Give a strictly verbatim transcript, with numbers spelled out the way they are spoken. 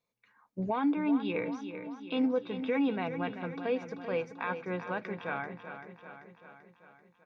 Wandering years, in which a journeyman went from place to place after his liquor jar.